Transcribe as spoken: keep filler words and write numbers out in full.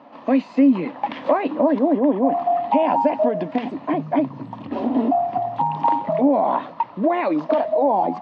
I see you. Oi, oi, oi, oi, oi. How's that for a defensive? Hey, hey. Oh, wow, he's got it. Oh, he's